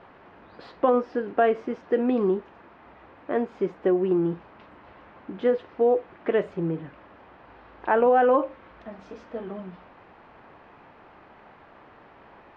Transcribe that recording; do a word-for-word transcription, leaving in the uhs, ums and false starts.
sponsored by Sister Minnie and Sister Winnie, just for Krasimir. Allo, allo? And Sister Loni.